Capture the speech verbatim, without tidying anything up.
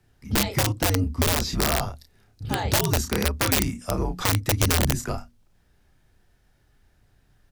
二拠点暮らしは、はい、どうですか？やっぱりあの快適なんですか？